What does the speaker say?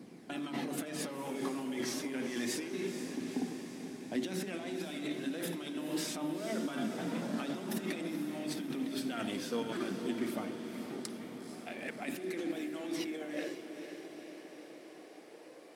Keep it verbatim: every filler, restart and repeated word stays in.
I'm a professor of economics here at the L S E. I just realized I left my notes somewhere, but I don't think I need notes to introduce Danny, so it'll be fine. I, I think everybody knows here